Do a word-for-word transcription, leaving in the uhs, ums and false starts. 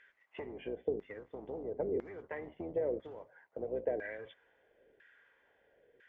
谢女士送钱送东西，他们有没有担心这样做可能会带来